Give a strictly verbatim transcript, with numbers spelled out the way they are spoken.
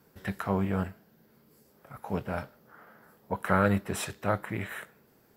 kao i on. Tako da okanite se takvih